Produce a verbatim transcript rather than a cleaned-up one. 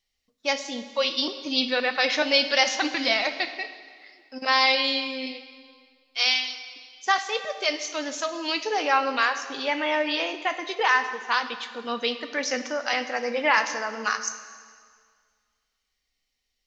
Que assim, foi incrível, eu me apaixonei por essa mulher. Mas está sempre tendo exposição muito legal no MASP e a maioria é entrada de graça, sabe? Tipo, noventa por cento a entrada é de graça lá no MASP.